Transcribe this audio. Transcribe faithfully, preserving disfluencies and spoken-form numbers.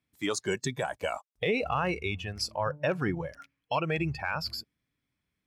Feels good to Geico. A I agents are everywhere, automating tasks